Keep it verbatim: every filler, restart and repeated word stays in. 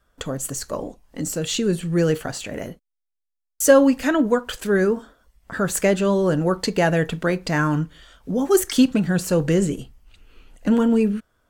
towards this goal. And so she was really frustrated. So we kind of worked through her schedule and worked together to break down what was keeping her so busy. And when we